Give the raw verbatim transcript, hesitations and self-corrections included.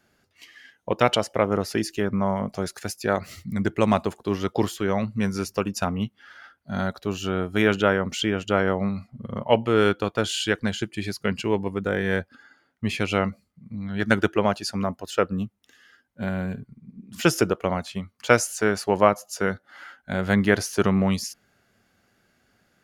otacza sprawy rosyjskie, no to jest kwestia dyplomatów, którzy kursują między stolicami, którzy wyjeżdżają, przyjeżdżają. Oby to też jak najszybciej się skończyło, bo wydaje mi się, że jednak dyplomaci są nam potrzebni. Wszyscy dyplomaci, czescy, słowaccy, węgierscy, rumuńscy.